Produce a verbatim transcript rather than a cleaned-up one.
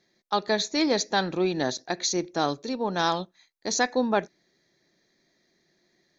El castell està en ruïnes excepte el tribunal, que s'ha convertit